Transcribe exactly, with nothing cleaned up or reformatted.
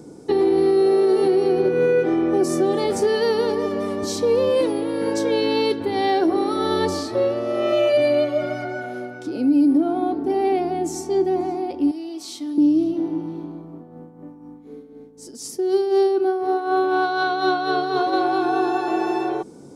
恐れず信じてほしい。君のペースで一緒に進む